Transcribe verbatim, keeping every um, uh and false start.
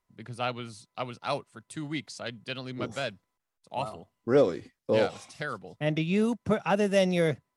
because I was I was out for two weeks. I didn't leave my Oof. bed. It's awful. Wow. Really? Oh. Yeah, it's terrible. And do you put other than your